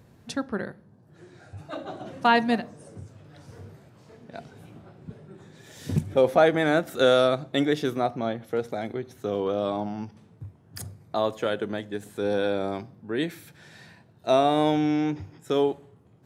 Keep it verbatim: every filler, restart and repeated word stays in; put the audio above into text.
Interpreter. Five minutes. Yeah. So five minutes. Uh, English is not my first language, so um, I'll try to make this uh, brief. Um, so